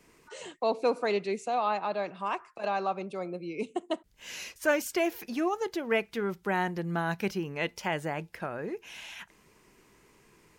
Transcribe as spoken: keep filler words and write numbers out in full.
Well, feel free to do so. I, I don't hike, but I love enjoying the view. So, Steph, you're the Director of Brand and Marketing at TasAgco.